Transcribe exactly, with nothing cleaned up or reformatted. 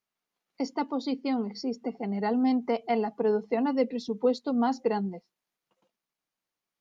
Esta posición existe generalmente en las producciones de presupuesto más grandes.